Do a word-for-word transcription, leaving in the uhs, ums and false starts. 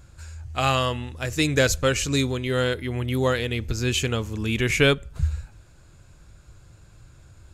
Um, I think that especially when you're when you are in a position of leadership,